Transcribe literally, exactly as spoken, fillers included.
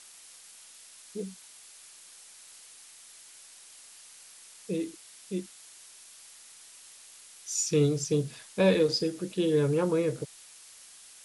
E, e- sim, sim. É, eu sei porque a minha mãe é